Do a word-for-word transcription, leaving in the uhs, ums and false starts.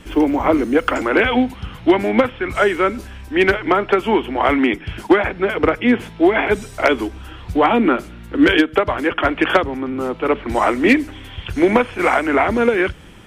هو معلم يقع ملاؤه وممثل أيضا من معناتها زوز معلمين، واحد نائب رئيس وواحد عضو، وعندنا طبعا يقع انتخابه من طرف المعلمين، ممثل عن العمل